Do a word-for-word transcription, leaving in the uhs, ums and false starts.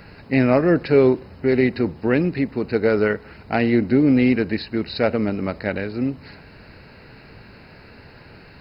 In order to really to bring people together, and you do need a dispute settlement mechanism,